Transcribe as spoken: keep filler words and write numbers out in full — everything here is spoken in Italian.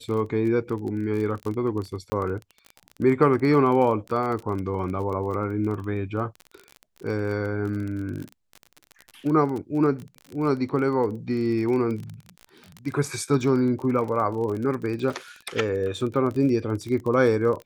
So che hai detto, mi hai raccontato questa storia. Mi ricordo che io una volta, quando andavo a lavorare in Norvegia, ehm, una, una- una di quelle vo- di, una di queste stagioni in cui lavoravo in Norvegia, eh, sono tornato indietro, anziché con l'aereo,